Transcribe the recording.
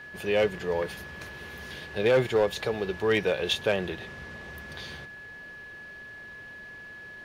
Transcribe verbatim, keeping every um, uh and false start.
for the overdrive. Now the overdrives come with a breather as standard.